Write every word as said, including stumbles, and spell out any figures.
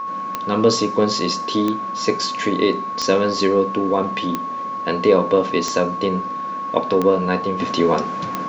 Number sequence is T six three eight seven zero two one P and date of birth is seventeen October nineteen fifty one.